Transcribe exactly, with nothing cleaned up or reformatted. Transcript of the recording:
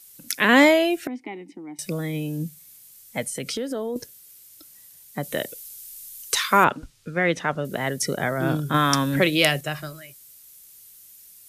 I first got into wrestling at six years old, at the top, very top of the Attitude Era. Mm. Um, Pretty, yeah, definitely.